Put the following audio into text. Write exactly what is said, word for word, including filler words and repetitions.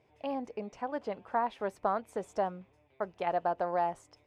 and intelligent crash response system. Forget about the rest.